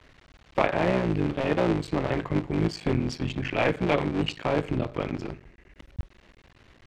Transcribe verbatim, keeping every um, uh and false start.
Bei eiernden Rädern muss man einen Kompromiss finden zwischen schleifender und nicht greifender Bremse.